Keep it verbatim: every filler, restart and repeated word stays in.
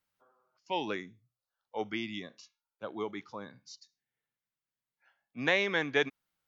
fully obedient that will be cleansed. Naaman didn't